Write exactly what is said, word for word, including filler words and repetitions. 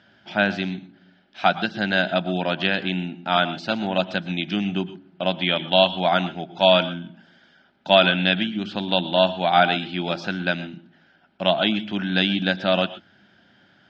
حازم حدثنا أبو رجاء عن سمرة بن جندب رضي الله عنه قال قال النبي صلى الله عليه وسلم: رأيت الليلة رجل